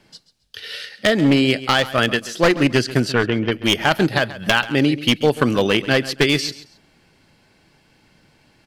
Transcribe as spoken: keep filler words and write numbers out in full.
And me, I find it slightly disconcerting that we haven't had that many people from the late night space